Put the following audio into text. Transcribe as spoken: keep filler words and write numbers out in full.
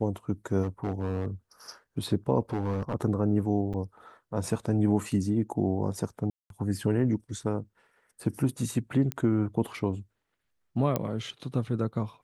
faut un truc euh, pour, euh, je sais pas, pour euh, atteindre un niveau, euh, un certain niveau physique ou un certain niveau professionnel. Du coup, ça, c'est plus discipline que qu'autre chose. Ouais, ouais, je suis tout à fait d'accord.